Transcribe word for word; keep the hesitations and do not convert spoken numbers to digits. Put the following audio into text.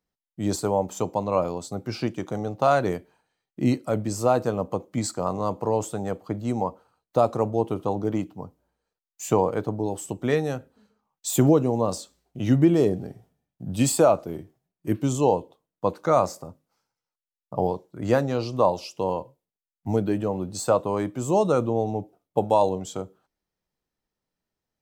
Если вам все понравилось, напишите комментарии и обязательно подписка. Она просто необходима. Так работают алгоритмы. Все, это было вступление. Сегодня у нас юбилейный десятый эпизод подкаста. Вот. Я не ожидал, что мы дойдем до десятого эпизода. Я думал, мы побалуемся.